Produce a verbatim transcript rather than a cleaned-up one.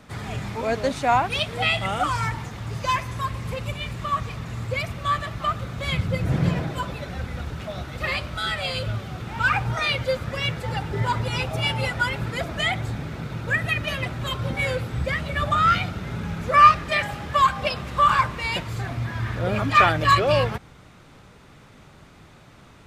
What the shop? He paid huh? the car. He got his fucking ticket in his pocket. This motherfucking bitch thinks he's gonna fucking take money. Our friend just went to the fucking A T M to get money for this bitch. We're gonna be on the fucking news. Yeah, you know why? Drop this fucking car, bitch. I'm trying to go.